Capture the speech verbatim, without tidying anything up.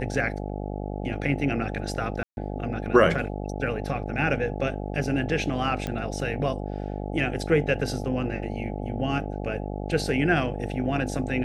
exact, you know, painting, I'm not going to stop them. I'm not going right. to try to necessarily talk them out of it. But as an additional option, I'll say, well, you know, it's great that this is the one that you, you want, but just so you know, if you wanted something